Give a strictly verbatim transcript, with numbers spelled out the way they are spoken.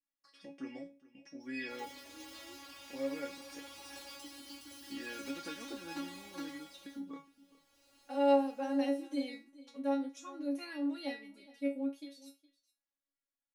tout simplement. Vous pouvez... Euh... Ouais, ouais, parfait. Et euh, bah toi, t'as vu encore des animaux exotiques et tout, bah Euh, bah, on a vu des... Dans notre chambre d'hôtel, à un moment, il y avait des perroquets qui